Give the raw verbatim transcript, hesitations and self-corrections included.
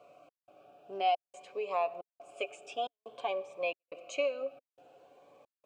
Next, we have sixteen times negative two.